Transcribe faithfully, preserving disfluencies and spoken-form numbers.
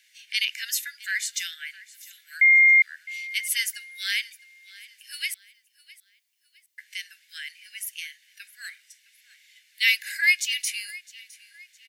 And it comes from First John four. It says, the one who is than the one who is in the world. Now I encourage you to